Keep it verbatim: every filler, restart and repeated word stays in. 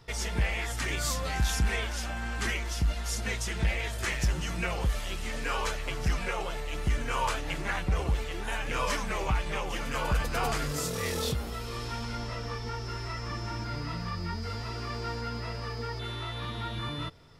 Snitching ass bitch, snitch, bitch, snitching ass bitch, and you know it, and you know it, and you know it, and you know it, and I know it, and I know it, you know I know it, you know I know it, snitch.